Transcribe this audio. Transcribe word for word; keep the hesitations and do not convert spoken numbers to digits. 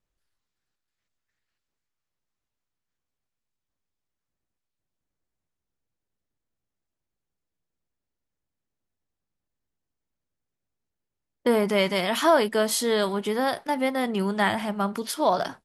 对对对，还有一个是，我觉得那边的牛腩还蛮不错的。